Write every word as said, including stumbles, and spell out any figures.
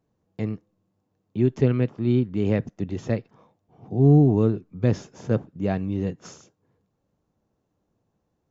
and ultimately they have to decide who will best serve their needs